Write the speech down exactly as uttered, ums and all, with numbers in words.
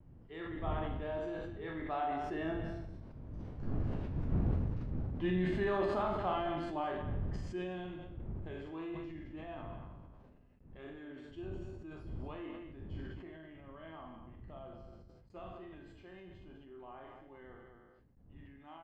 Everybody does it, everybody sins. Do you feel sometimes like sin has weighed you down? And there's just this weight that you're carrying around because something has changed in your life where you do not